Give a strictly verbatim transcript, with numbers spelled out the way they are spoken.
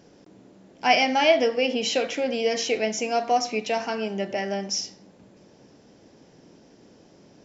I admire the way he showed true leadership when Singapore's future hung in the balance